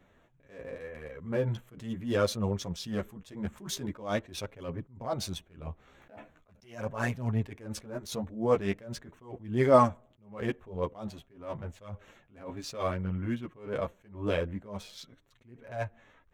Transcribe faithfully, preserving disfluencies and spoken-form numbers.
Øh, men fordi vi er sådan nogen, som siger, at tingene er fuldstændig korrekte, så kalder vi dem brændselsspillere. Ja. Og det er der bare ikke nogen i det ganske land, som bruger det. Er ganske få. Vi ligger nummer et på brændselsspillere, men så laver vi så en analyse på det og finder ud af, at vi går glip af